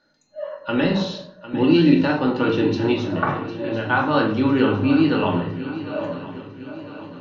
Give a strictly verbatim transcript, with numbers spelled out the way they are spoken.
A més, volia lluitar contra el jansenisme, que negava el lliure albiri de l'home.